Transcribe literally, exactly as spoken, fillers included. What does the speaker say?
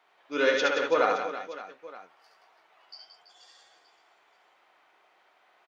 durante a temporada.